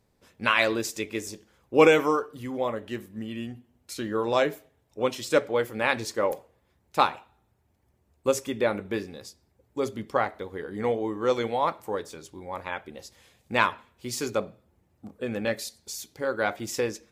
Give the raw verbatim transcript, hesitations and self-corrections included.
nihilistic? Is it whatever you want to give meaning to your life? Once you step away from that, just go, Ty, let's get down to business. Let's be practical here. You know what we really want? Freud says we want happiness. Now, he says the in the next paragraph, he says